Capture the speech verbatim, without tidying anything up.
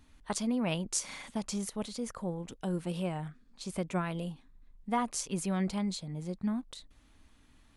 At any rate, that is what it is called over here, she said dryly. That is your intention, is it not?